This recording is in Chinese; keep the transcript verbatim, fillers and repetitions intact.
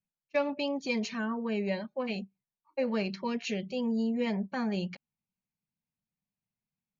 征兵检查委员会会委托指定医院办理